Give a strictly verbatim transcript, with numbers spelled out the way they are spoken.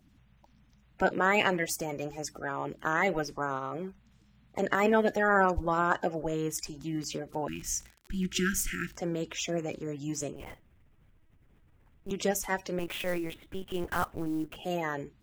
but my understanding has grown. I was wrong. And I know that there are a lot of ways to use your voice, but you just have to make sure that you're using it. You just have to make sure you're speaking up when you can